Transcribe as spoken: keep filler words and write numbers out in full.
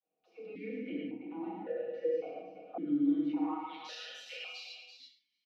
To do your thing, I like the, the, the launch off.